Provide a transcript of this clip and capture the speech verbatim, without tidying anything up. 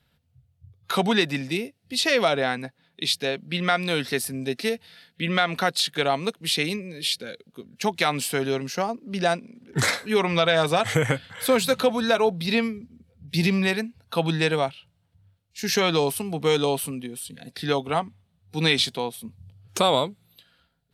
kabul edildiği bir şey var yani. İşte bilmem ne ülkesindeki bilmem kaç gramlık bir şeyin, işte çok yanlış söylüyorum şu an, bilen yorumlara yazar. Sonuçta kabuller, o birim birimlerin kabulleri var. Şu şöyle olsun, bu böyle olsun diyorsun. Yani kilogram buna eşit olsun. Tamam.